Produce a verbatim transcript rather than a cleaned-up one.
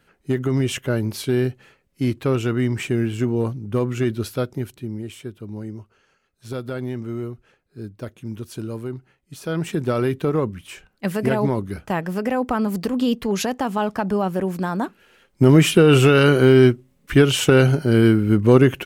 jego mieszkańcy i to, żeby im się żyło dobrze i dostatnie w tym mieście, to moim zadaniem było takim docelowym i staram się dalej to robić, wygrał, jak mogę. Tak, wygrał pan w drugiej turze. Ta walka była wyrównana? No myślę, że pierwsze wybory,